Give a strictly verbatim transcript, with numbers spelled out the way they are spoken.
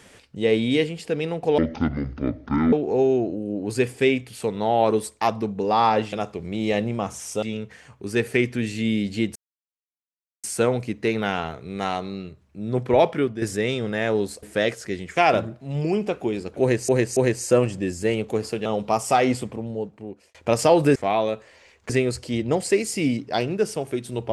E aí a gente também não coloca no papel ou, ou, os efeitos sonoros, a dublagem, a anatomia, a animação, os efeitos de, de edição que tem na, na, no próprio desenho, né? Os effects que a gente... Cara, uhum. muita coisa. Correção, correção de desenho, correção de... Não, passar isso para um... Passar os desenhos... Fala, desenhos que não sei se ainda são feitos no